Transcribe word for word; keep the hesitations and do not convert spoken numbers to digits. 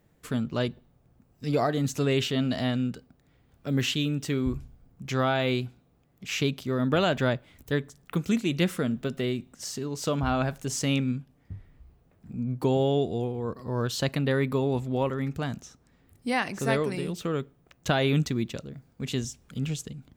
different. Like the art installation and a machine to dry, shake your umbrella dry, they're completely different, but they still somehow have the same goal or or secondary goal of watering plants. Yeah, exactly. So they all sort of tie into each other, which is interesting.